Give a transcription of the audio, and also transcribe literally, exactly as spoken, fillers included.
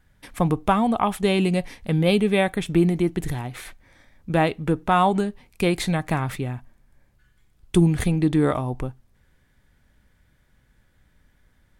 van bepaalde afdelingen en medewerkers binnen dit bedrijf. Bij bepaalde keek ze naar Kavia. Toen ging de deur open.